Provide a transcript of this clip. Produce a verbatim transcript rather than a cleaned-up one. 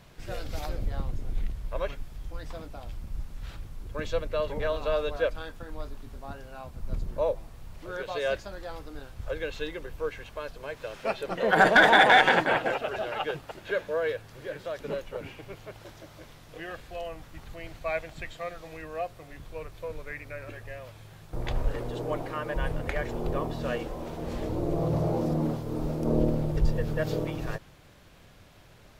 Seven thousand gallons. How much? Twenty-seven thousand. Twenty-seven thousand gallons out of the tip. What time frame was if you divided it out? But that's what oh. We were about six hundred gallons a minute. I was going to say, you're going to be first response to my town. twenty-seven thousand. That's pretty darn good. Chip, where are you? We got to talk to that truck. We were flowing between five and six hundred when we were up, and we flowed a total of eighty-nine hundred gallons. Uh, just one comment on, on the actual dump site. It's, it, that's a beehive.